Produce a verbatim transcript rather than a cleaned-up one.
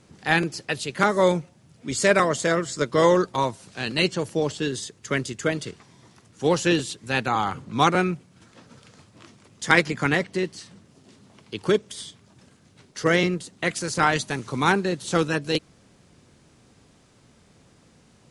And at Chicago, we set ourselves the goal of uh, NATO Forces twenty twenty, forces that are modern, tightly connected, equipped, trained, exercised and commanded so that they